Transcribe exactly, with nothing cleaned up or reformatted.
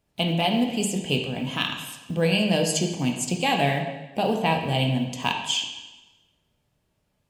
and bend the piece of paper in half, bringing those two points together, but without letting them touch.